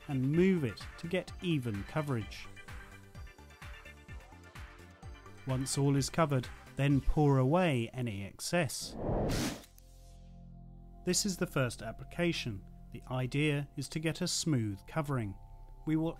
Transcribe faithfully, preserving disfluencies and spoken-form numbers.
and move it to get even coverage. Once all is covered, then pour away any excess. This is the first application. The idea is to get a smooth covering. We will